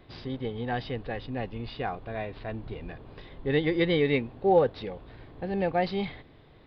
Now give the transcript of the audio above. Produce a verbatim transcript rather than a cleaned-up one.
十一点营到现在，现在已经下午大概三点了，有点有有点有点过久，但是没有关系。